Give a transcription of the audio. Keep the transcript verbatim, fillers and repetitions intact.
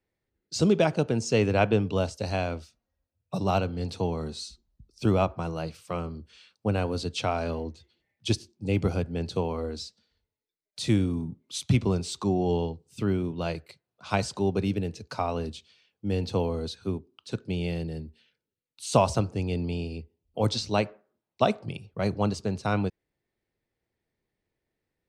So let me back up and say that I've been blessed to have a lot of mentors throughout my life, from when I was a child, just neighborhood mentors, to people in school, through like high school, but even into college, mentors who took me in and saw something in me, or just like liked me, right? Wanted to spend time with